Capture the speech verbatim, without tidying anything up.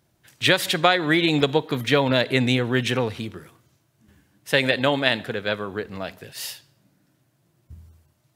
just by reading the book of Jonah in the original Hebrew, saying that no man could have ever written like this.